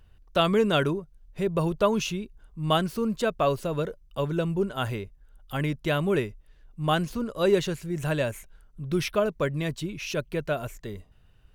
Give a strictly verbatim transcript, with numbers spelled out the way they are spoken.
तामिळनाडू हे बहुतांशी मान्सूनच्या पावसावर अवलंबून आहे आणि त्यामुळे मान्सून अयशस्वी झाल्यास दुष्काळ पडण्याची शक्यता असते.